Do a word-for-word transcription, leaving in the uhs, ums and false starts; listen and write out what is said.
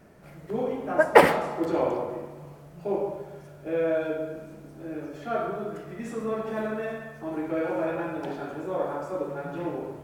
Do i tas kocaladı. Hop. شاید حدود دویست هزار کلمه آمریکایی‌ها برای من نوشتن هزار و هفتصد و پنجاه